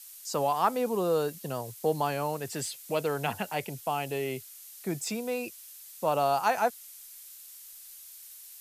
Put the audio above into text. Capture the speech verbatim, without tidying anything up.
So I'm able to, you know, hold my own. It's just whether or not I can find a good teammate. But uh, I, I've